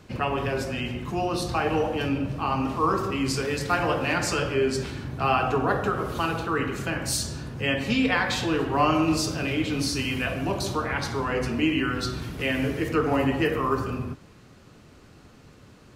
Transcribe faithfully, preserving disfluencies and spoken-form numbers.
Probably has the coolest title in on Earth. He's, his title at NASA is uh, Director of Planetary Defense. And he actually runs an agency that looks for asteroids and meteors and if they're going to hit Earth and